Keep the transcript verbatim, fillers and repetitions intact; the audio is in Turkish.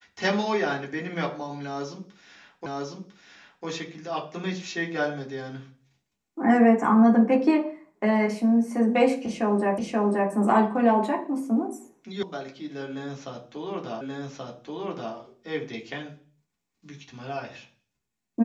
Tema o yani. Benim yapmam lazım. Lazım. O şekilde aklıma hiçbir şey gelmedi yani. Evet, anladım. Peki e, şimdi siz beş kişi olacak kişi olacaksınız. Alkol alacak mısınız? Yok, belki ilerleyen saatte olur da, ilerleyen saatte olur da evdeyken büyük ihtimalle hayır.